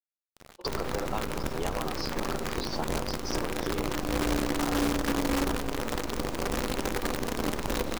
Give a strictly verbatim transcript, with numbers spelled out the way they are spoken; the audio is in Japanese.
とかがあるんですよ。山梨とか富士山がすごい綺麗な。